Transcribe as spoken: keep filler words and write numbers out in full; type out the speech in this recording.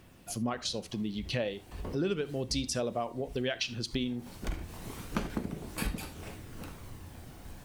for Microsoft in the U K. A little bit more detail about what the reaction has been